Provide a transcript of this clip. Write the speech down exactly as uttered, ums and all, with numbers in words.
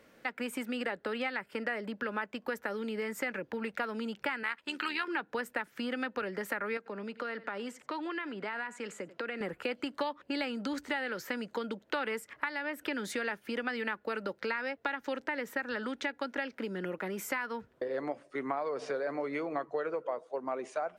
La crisis migratoria, la agenda del diplomático estadounidense en República Dominicana incluyó una apuesta firme por el desarrollo económico del país con una mirada hacia el sector energético y la industria de los semiconductores, a la vez que anunció la firma de un acuerdo clave para fortalecer la lucha contra el crimen organizado. Hemos firmado ese M O U, un acuerdo para formalizar